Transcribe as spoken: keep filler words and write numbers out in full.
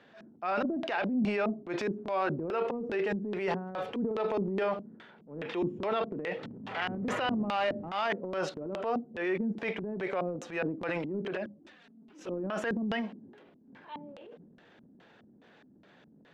Another cabin here, which is for developers. So you can see we have two developers here, only two shown up today, and these are my iOS developer. So you can speak today because we are recording you today. So you wanna say something?